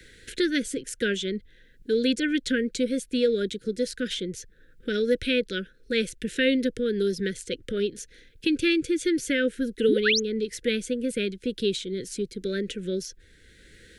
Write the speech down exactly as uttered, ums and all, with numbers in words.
After this excursion, the leader returned to his theological discussions, while the pedlar, less profound upon those mystic points, contented himself with groaning and expressing his edification at suitable intervals.